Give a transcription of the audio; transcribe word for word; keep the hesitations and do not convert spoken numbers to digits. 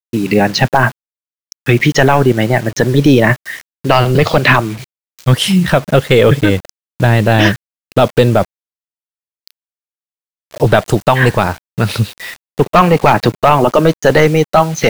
สี่เดือนใช่ป่ะเฮ้ยพี่จะเล่าดีไหมเนี่ยมันจะไม่ดีนะดอนไม่ควรทำโอเคครับโอเคโอเคได้ได้เราเป็นแบบโอ้แบบถูกต้องดีกว่าถูกต้องดีกว่าถูกต้องแล้วก็ไม่จะได้ไม่ต้องเสีย